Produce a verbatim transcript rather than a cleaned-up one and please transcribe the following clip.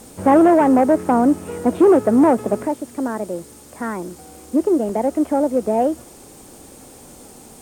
Cellular One mobile phone lets you make the most of a precious commodity, time. You can gain better control of your day